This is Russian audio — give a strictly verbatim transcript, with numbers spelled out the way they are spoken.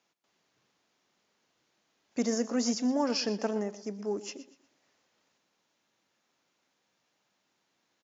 Перезагрузить можешь интернет ебучий?